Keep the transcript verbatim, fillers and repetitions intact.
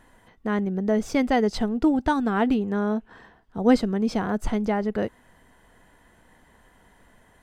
那你们的现在的程度到哪里呢？啊，为什么你想要参加这个